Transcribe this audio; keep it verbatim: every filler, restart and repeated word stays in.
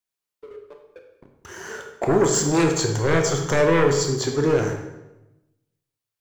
курс нефти двадцать второго сентября